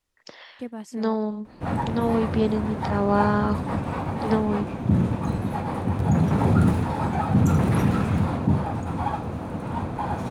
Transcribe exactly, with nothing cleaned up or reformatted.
¿Qué pasó? No, no voy bien en mi trabajo, no voy,